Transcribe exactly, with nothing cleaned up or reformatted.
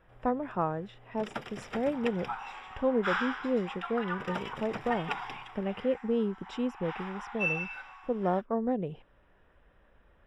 Farmer Hodge has at this very minute told me that he hears your granny isn't quite well, and I can't leave the cheese making this morning for love or money.